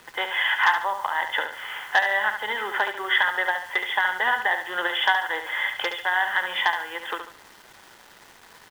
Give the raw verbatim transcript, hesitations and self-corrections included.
هوا خواهد شد. همچنین روزهای دوشنبه و سه شنبه هم در جنوب شرق کشور همین شرایط رو